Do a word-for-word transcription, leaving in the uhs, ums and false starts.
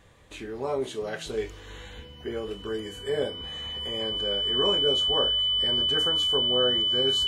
to your lungs, you'll actually be able to breathe in. And uh, it really does work. And the difference from wearing this